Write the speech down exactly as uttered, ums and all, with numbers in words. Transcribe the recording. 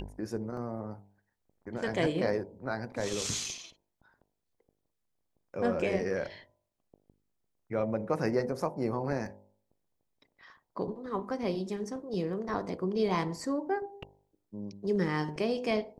Thủy sinh nó nó ăn hết cây, nó ăn hết cây luôn. Rồi, okay. Rồi mình có thời gian chăm sóc nhiều không ha? Cũng không có thời gian chăm sóc nhiều lắm đâu, tại cũng đi làm suốt á. Ừ. Nhưng mà cái cái